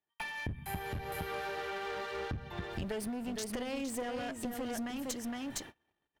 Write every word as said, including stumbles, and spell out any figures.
Em dois mil e vinte e três, ela, infelizmente, infelizmente